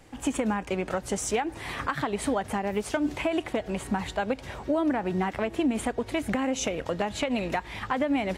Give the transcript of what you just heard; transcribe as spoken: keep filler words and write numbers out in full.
ციცე მარტივი პროცესია. ახალი სულაც არ არის, რომ მთელი ქვეყნის მასშტაბით უამრავი ნაკვეთი მესაკუთრის გარეშე იყო დარჩენილი და ადამიანებს